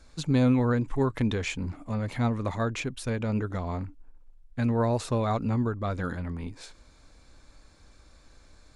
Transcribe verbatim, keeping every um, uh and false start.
These men were in poor condition on account of the hardships they had undergone, and were also outnumbered by their enemies.